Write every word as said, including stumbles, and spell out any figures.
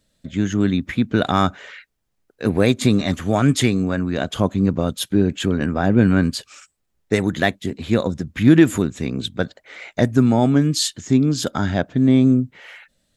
Usually people are waiting and wanting, when we are talking about spiritual environment, they would like to hear of the beautiful things. But at the moment, things are happening